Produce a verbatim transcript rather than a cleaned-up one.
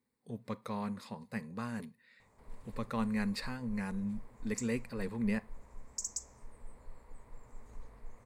อุปกรณ์ของแต่งบ้านอุปกรณ์งานช่างงานเล็กๆอะไรพวกเนี้ย